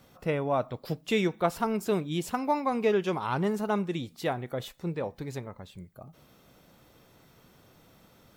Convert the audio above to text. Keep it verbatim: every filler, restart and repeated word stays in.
대와 또 국제 유가 상승 이 상관관계를 좀 아는 사람들이 있지 않을까 싶은데 어떻게 생각하십니까?